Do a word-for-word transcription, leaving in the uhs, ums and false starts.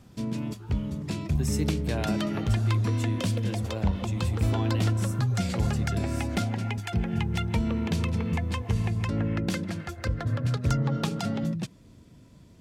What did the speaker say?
The city guard had to be reduced as well due to finance shortages.